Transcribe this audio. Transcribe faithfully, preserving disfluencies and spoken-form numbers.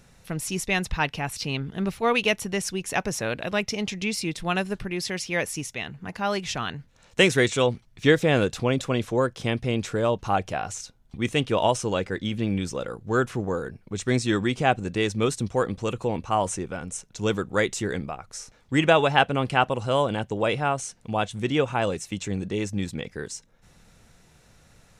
from C-SPAN's podcast team. And before we get to this week's episode, I'd like to introduce you to one of the producers here at C-SPAN, my colleague Sean. Thanks, Rachel. If you're a fan of the twenty twenty-four Campaign Trail podcast, we think you'll also like our evening newsletter, Word for Word, which brings you a recap of the day's most important political and policy events delivered right to your inbox. Read about what happened on Capitol Hill and at the White House, and watch video highlights featuring the day's newsmakers.